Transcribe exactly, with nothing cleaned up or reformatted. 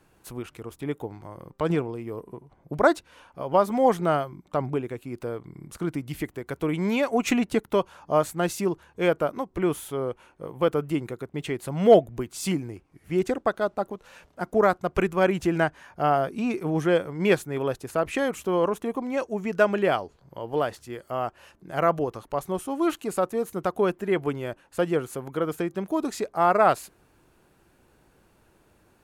с вышки Ростелеком планировала ее убрать. Возможно, там были какие-то скрытые дефекты, которые не учли те, кто а, сносил это. Ну, плюс а, в этот день, как отмечается, мог быть сильный ветер, пока так вот аккуратно, предварительно. А, и уже местные власти сообщают, что Ростелеком не уведомлял власти о работах по сносу вышки. Соответственно, такое требование содержится в Градостроительном кодексе, а раз